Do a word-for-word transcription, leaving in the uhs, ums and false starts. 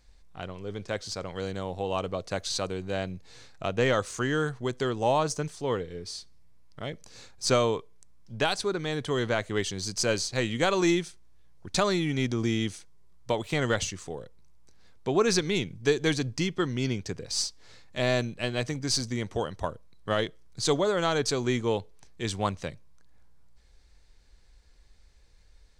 I don't live in Texas. I don't really know a whole lot about Texas other than uh, they are freer with their laws than Florida is, right? So that's what a mandatory evacuation is. It says, hey, you got to leave. We're telling you you need to leave, but we can't arrest you for it. But what does it mean? There's a deeper meaning to this. And and I think this is the important part, right? So whether or not it's illegal is one thing.